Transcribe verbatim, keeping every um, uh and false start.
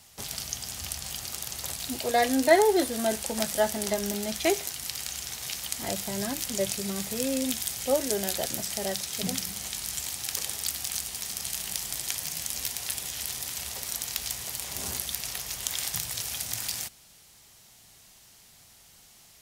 እንቁላልን በብዙ መልኩ መስራት እንደምንችል አይተናል በቲማቲም ሁሉ ነገር መስራት ይችላል